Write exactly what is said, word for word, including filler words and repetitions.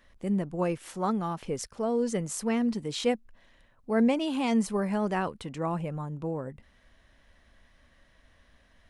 Then the boy flung off his clothes and swam to the ship, where many hands were held out to draw him on board.